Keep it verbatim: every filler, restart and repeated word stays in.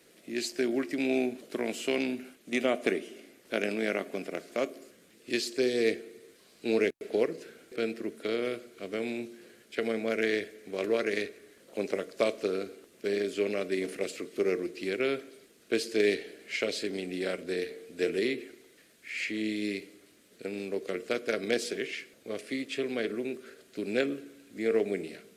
Este ultimul tronson din A trei, care nu era contractat. Este un record pentru că avem cea mai mare valoare contractată pe zona de infrastructură rutieră, peste șase miliarde de lei, și în localitatea Meseș va fi cel mai lung tunel din România.